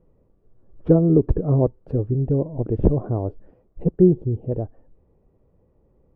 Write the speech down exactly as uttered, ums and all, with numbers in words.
John looked out the window of the show house, happy he had a